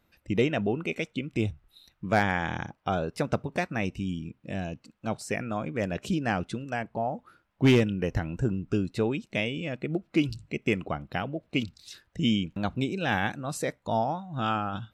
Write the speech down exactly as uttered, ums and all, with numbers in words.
Thì đấy là bốn cái cách kiếm tiền. Và ở trong tập podcast này thì uh, Ngọc sẽ nói về là khi nào chúng ta có quyền để thẳng thừng từ chối cái cái booking, cái tiền quảng cáo booking. Thì Ngọc nghĩ là nó sẽ có uh,